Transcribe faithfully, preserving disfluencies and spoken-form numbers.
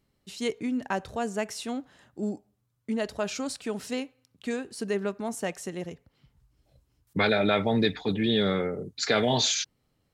une à trois actions ou une à trois choses qui ont fait que ce développement s'est accéléré? Bah, la, la vente des produits, euh, parce qu'avant, je